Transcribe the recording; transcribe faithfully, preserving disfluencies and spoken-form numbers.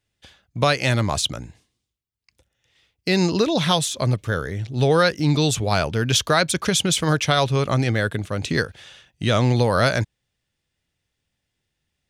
by Anna Mussman. In Little House on the Prairie, Laura Ingalls Wilder describes a Christmas from her childhood on the American frontier. Young Laura and